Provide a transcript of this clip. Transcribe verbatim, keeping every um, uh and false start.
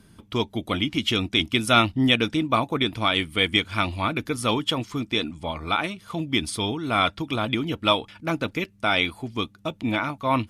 thuộc Cục Quản lý Thị trường tỉnh Kiên Giang nhận được tin báo qua điện thoại về việc hàng hóa được cất giấu trong phương tiện vỏ lãi không biển số là thuốc lá điếu nhập lậu đang tập kết tại khu vực ấp Ngã Con,